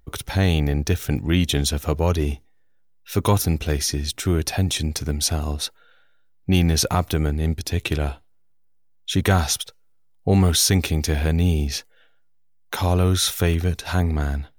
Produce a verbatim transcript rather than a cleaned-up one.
pain in different regions of her body. Forgotten places drew attention to themselves, Nina's abdomen in particular. She gasped, almost sinking to her knees. Carlo's favourite hangman